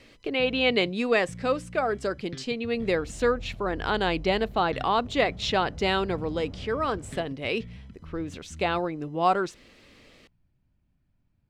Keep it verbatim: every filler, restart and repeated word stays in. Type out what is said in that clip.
Canadian and U S Coast Guards are continuing their search for an unidentified object shot down over Lake Huron Sunday. The crews are scouring the waters.